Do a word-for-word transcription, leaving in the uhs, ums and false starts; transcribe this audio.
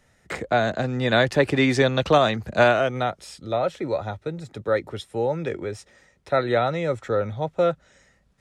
uh, and, you know, take it easy on the climb. Uh, and that's largely what happened. The break was formed. It was Tagliani over Rowan Hopper.